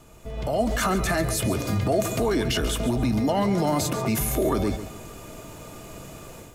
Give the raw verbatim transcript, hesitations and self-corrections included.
All contacts with both Voyagers will be long lost before they